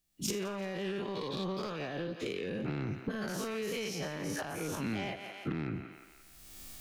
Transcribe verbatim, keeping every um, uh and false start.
自分がやれることをやるっていう、うん、まあそういう精神じゃないですか、あるので、うんうん